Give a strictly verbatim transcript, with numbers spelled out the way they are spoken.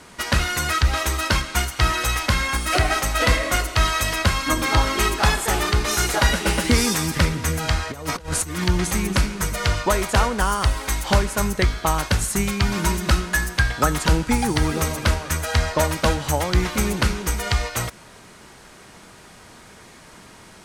為找那開心的八仙，雲層飄來，降到海邊。